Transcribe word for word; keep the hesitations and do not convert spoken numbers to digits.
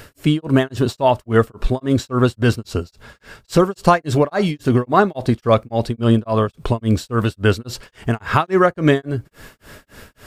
field management software for plumbing service businesses. ServiceTitan is what I use to grow my multi-truck, multi-million dollar plumbing service business, and I highly recommend